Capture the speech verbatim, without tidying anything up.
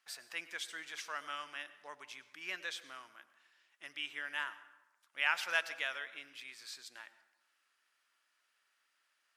And think this through just for a moment. Lord, would you be in this moment and be here now? We ask for that together in Jesus' name.